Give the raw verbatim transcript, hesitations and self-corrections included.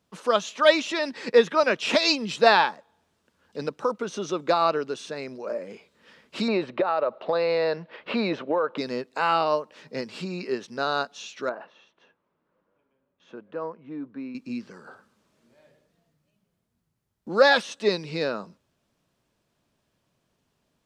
frustration is going to change that. And the purposes of God are the same way. He's got a plan. He's working it out. And He is not stressed. So don't you be either. Rest in Him.